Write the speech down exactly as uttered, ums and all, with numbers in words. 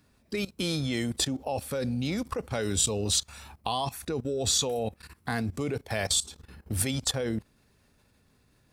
the E U to offer new proposals after Warsaw and Budapest vetoed